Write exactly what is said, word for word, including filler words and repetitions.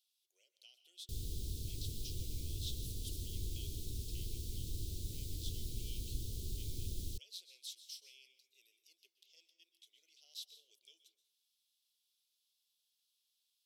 Grant Doctors, thanks for joining us. First for you, Doctor Ortega, your program is unique in that residents are trained in an independent community hospital with no